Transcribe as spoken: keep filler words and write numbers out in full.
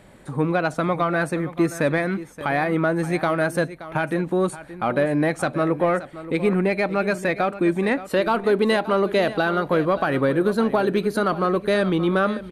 Home guard আছামৰ কাৰণে আছে ফিফটি ছেভেন, ফায়াৰ ইমাৰ্জেঞ্চি কাৰণে আছে থাৰ্টিন পোষ্ট। আৰু নেক্সট আপোনালোকৰ এইখিনি ধুনীয়াকৈ আপোনালোকে চেক আউট কৰি পিনে চেক আউট কৰি পিনে আপোনালোকে এপ্লাই কৰিব পাৰিব। এডুকেশ্যন কোৱালিফিকেশ্যন আপোনালোকে মিনিমাম